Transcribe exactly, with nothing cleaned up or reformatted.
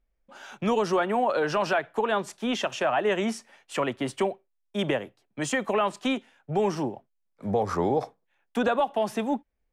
Nous rejoignons Jean-Jacques Kourlianski, chercheur à l'E R I S sur les questions ibériques. Monsieur Kourlianski, bonjour. Bonjour. Tout d'abord, pensez-vous